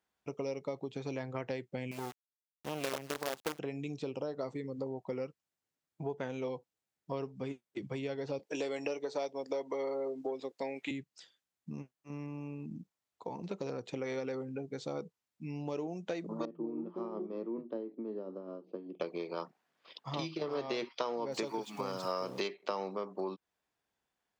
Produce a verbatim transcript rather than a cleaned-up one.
Colour का कुछ ऐसा लहंगा टाइप पहन लो। हाँ, लेवेंडर तो आजकल ट्रेंडिंग चल रहा है काफ़ी मतलब वो कलर, वो पहन लो और भई भैया के साथ लेवेंडर के साथ मतलब बोल सकता हूँ कि उम, उम, कौन-सा कलर अच्छा लगेगा लेवेंडर के साथ? मरून टाइप में? मैरून हाँ, मैरून टाइप में ज़्यादा सही लगेगा। हाँ, ठीक है, मैं हाँ, देखता हूँ अब वैसा देखो कुछ म पहन सकते हो। देखता हूँ मैं बोल